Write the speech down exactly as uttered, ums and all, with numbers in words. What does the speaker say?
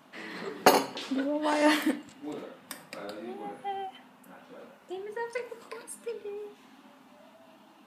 Di ba kaya? Hindi mo sabi ko kung stili.